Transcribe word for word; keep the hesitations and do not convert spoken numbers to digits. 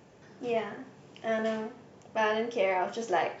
ya I know but I didn't care I was just like